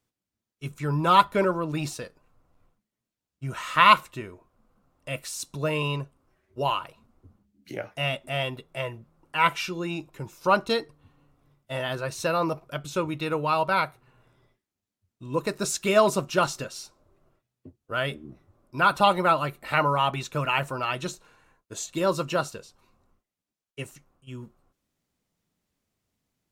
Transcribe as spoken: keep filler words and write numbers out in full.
if you're not going to release it, you have to explain why. Yeah. And, and, and actually confront it. And as I said on the episode we did a while back, look at the scales of justice, right? Not talking about like Hammurabi's code, eye for an eye, just the scales of justice. If you